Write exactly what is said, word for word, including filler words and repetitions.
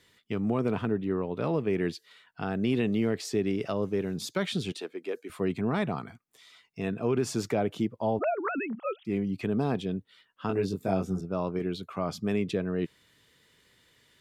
you know, more than one hundred year old elevators uh, need a New York City elevator inspection certificate before you can ride on it. And Otis has got to keep all, you know, you can imagine, hundreds of thousands of elevators across many generations.